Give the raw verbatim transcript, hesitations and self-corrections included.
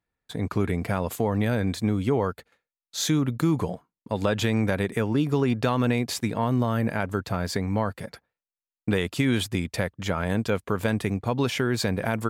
including California and New York, sued Google, alleging that it illegally dominates the online advertising market. They accused the tech giant of preventing publishers and advertisers